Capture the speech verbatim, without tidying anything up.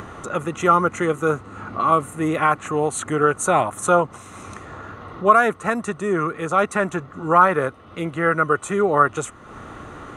of the geometry of the of the actual scooter itself. So what I tend to do is I tend to ride it in gear number two, or just